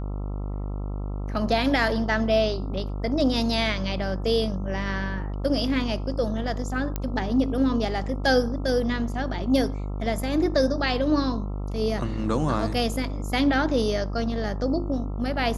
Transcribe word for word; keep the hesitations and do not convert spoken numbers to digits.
Không chán đâu, yên tâm đi. Để tính cho nghe nha. Ngày đầu tiên là tôi nghĩ hai ngày cuối tuần nữa là thứ sáu, thứ bảy, nhật đúng không? Vậy là thứ tư, thứ tư, năm, sáu, bảy, nhật. Thì là sáng thứ tư tôi bay đúng không? Thì ừ, đúng rồi. Ok, sáng, sáng đó thì coi như là tôi book máy bay